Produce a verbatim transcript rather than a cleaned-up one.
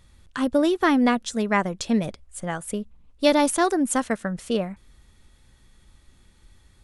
"I believe I am naturally rather timid," said Elsie, "yet I seldom suffer from fear."